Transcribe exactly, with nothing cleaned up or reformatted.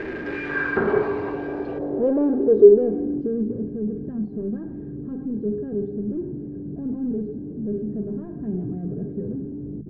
Remontozu ve cevizi ekledikten sonra hafifçe karıştırdım. on on beş dakika daha kaynamaya bırakıyorum.